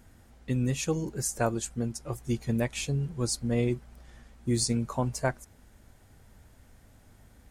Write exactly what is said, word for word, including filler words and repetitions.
Initial establishment of the connection was made using contact